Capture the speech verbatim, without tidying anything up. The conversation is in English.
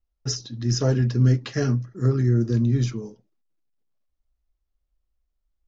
decided to make camp earlier than usual.